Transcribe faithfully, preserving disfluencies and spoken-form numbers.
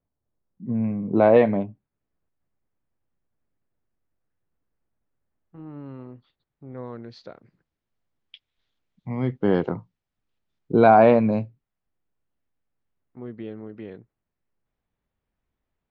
Mm, la M. Mm, no, no está. Uy, pero. La N. Muy bien, muy bien.